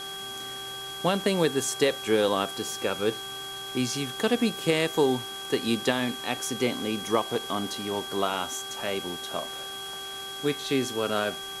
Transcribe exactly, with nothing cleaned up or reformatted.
One thing with the step drill I've discovered is you've got to be careful that you don't accidentally drop it onto your glass tabletop, which is what I've